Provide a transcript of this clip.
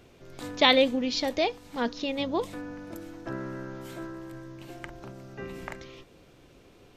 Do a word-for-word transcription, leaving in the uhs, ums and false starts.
চালের গুঁড়ির সাথে মাখিয়ে নেব।